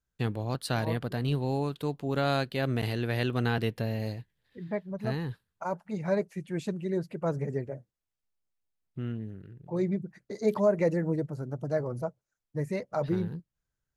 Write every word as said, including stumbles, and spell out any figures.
यहाँ बहुत सारे हैं, बहुत पता कुछ। नहीं वो तो पूरा क्या महल वहल बना देता है। इनफैक्ट मतलब हैं। आपकी हर एक सिचुएशन के लिए उसके पास गैजेट है। हम्म। कोई भी। एक और गैजेट मुझे पसंद है, पता है कौन सा? जैसे अभी हाँ।